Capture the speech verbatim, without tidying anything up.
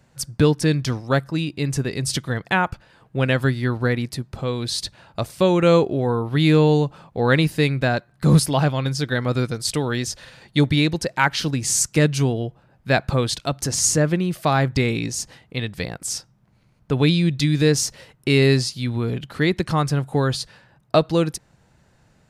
It's built in directly into the Instagram app whenever you're ready to post a photo or a reel or anything that goes live on Instagram other than stories. You'll be able to actually schedule that post up to seventy-five days in advance. The way you do this is you would create the content, of course, upload it